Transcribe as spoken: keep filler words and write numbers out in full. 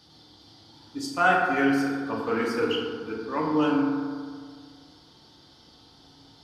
Despite years of research, the problem